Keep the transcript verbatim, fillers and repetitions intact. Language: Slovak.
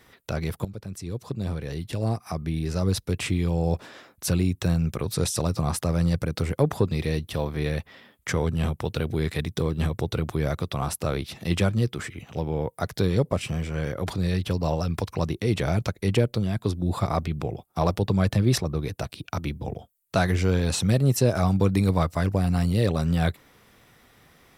tak je v kompetencii obchodného riaditeľa, aby zabezpečil celý ten proces, celé to nastavenie, pretože obchodný riaditeľ vie, čo od neho potrebuje, kedy to od neho potrebuje, ako to nastaviť. há er netuší, lebo ak to je opačne, že obchodný riaditeľ dal len podklady há er, tak há er to nejako zbúcha, aby bolo. Ale potom aj ten výsledok je taký, aby bolo. Takže smernice a onboardingová pipeline nie je len nejak